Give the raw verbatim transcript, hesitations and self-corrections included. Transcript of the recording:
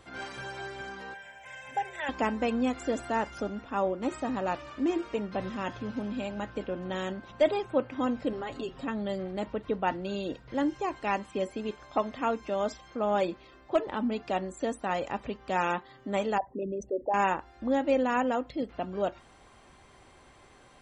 ปัญหาการแบ่งแยกเชื้อชาติชนเผ่าในสหรัฐแม้นเป็นปัญหาที่รุนแรงมาแต่ดนนานแต่ได้พดฮ้อนขึ้นมาอีกครั้งหนึ่งในปัจจุบันนี้หลังจากการเสียชีวิตของท้าวจอร์จฟลอยด์คนอเมริกันเชื้อสายแอฟริกาในรัฐมินนิโซตาเมื่อเวลาเราถูกตำรวจ